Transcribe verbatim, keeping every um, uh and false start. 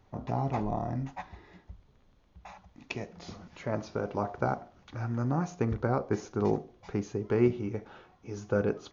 a data line gets transferred like that. And the nice thing about this little P C B here is that it's